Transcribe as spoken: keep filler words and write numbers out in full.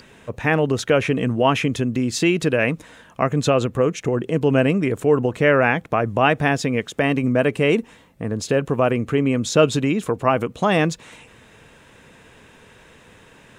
A panel discussion in Washington, D C today. Arkansas's approach toward implementing the Affordable Care Act by bypassing expanding Medicaid and instead providing premium subsidies for private plans.